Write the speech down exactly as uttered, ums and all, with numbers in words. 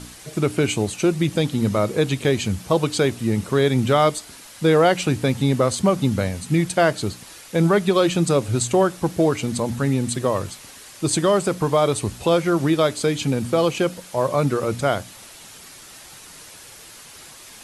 Elected officials should be thinking about education, public safety, and creating jobs. They are actually thinking about smoking bans, new taxes, and regulations of historic proportions on premium cigars. The cigars that provide us with pleasure, relaxation, and fellowship are under attack.